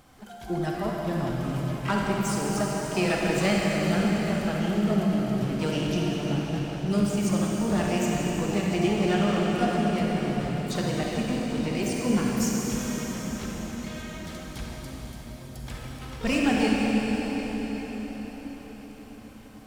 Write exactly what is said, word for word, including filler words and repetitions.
Una coppia nobile, altezzosa, che rappresenta un'ampia famiglia nobile di origine romana, non si sono ancora arresi di poter vedere la loro famiglia, cioè dell'architetto tedesco Max. Prima di